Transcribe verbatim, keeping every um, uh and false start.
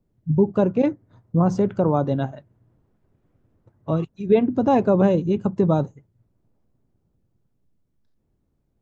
Book करके वहाँ set करवा देना है। और इवेंट पता है कब है? एक हफ्ते बाद है।